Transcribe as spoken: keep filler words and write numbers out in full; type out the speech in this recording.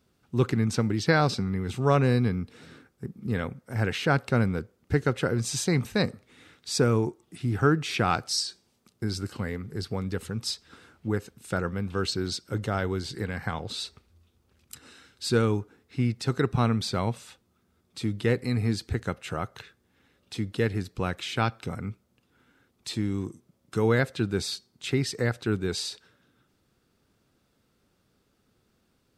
looking in somebody's house and he was running and, you know, had a shotgun in the pickup truck. It's the same thing. So he heard shots is the claim, is one difference with Fetterman versus a guy was in a house. So he took it upon himself to get in his pickup truck, to get his black shotgun, to go after this, chase after this